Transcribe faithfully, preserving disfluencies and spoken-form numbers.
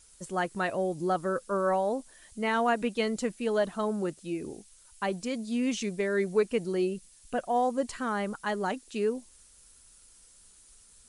like my old lover Earl. Now I begin to feel at home with you. I did use you very wickedly, but all the time I liked you.